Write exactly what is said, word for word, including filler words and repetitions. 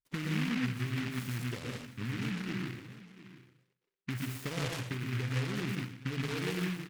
Страх перед